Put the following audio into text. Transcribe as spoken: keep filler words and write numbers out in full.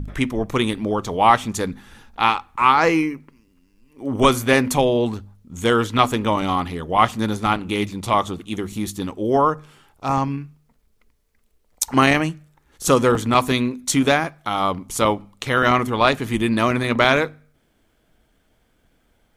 People were putting it more to Washington. Uh, I was then told there's nothing going on here. Washington is not engaged in talks with either Houston or um, Miami. So there's nothing to that. Um, so carry on with your life if you didn't know anything about it.